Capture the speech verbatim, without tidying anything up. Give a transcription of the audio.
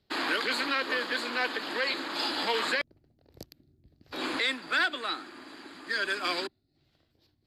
This is not the, this is not the great mosaic in Babylon. Yeah, that, uh,